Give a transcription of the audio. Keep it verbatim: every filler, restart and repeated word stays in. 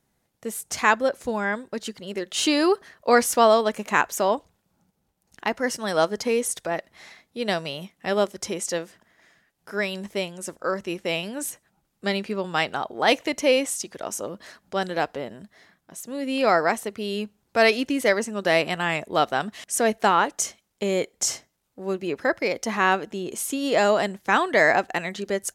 this tablet form, which you can either chew or swallow like a capsule. I personally love the taste, but you know me. I love the taste of green things, of earthy things. Many people might not like the taste. You could also blend it up in a smoothie or a recipe. But I eat these every single day and I love them. So I thought it would be appropriate to have the C E O and founder of Energy Bits